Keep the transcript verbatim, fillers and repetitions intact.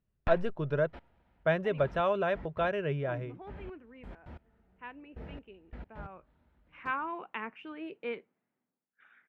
अॼु कुदरत पंहिंजे बचाउ लाइ पुकारे रही आहे। The whole thing with Reva had me thinking about how actually it